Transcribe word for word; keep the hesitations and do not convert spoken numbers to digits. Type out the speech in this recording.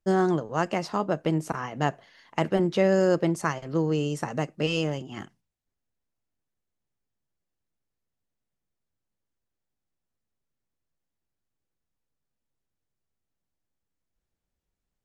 เมืองหรือว่าแกชอบแบบเป็นสายแบบแอดเวนเจอร์เป็นสายลุยสายแบกเบ้อะไรเงี้ย